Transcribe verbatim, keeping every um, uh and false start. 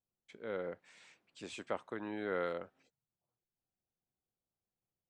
euh, qui est super connu. euh,